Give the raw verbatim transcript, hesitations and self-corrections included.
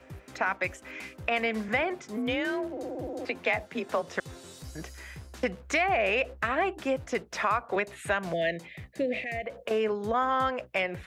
topics and invent new to get people to read. Today, I get to talk with someone who had a long and